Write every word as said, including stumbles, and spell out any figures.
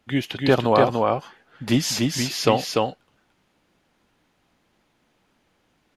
Auguste Terre-Noire, dix, huit cents.